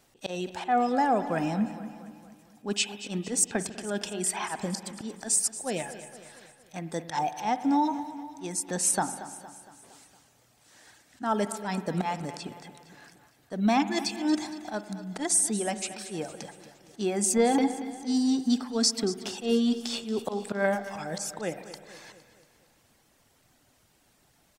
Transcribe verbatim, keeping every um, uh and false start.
a parallelogram, which in this particular case happens to be a square, and the diagonal is the sum. Now let's find the magnitude. The magnitude of this electric field is E equals to K Q over R squared.